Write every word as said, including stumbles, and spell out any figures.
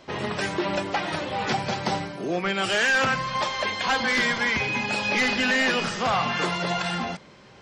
ومن غيرك حبيبي يجلي الخاطر